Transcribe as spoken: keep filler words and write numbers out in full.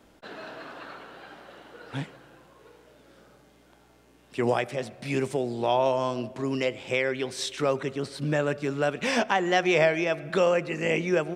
Right? If your wife has beautiful, long, brunette hair, you'll stroke it, you'll smell it, you'll love it. I love your hair, you have gorgeous hair, you have